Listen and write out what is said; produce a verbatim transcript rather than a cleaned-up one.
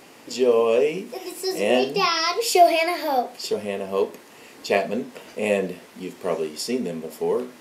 Joy. And this is and my dad, Shohana Hope. Shohana Hope Chapman. And you've probably seen them before.